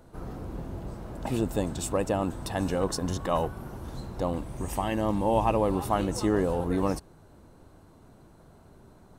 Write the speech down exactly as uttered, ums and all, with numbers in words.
Here's the thing, just write down ten jokes and just go. Don't refine them. Oh, how do I refine material? You want to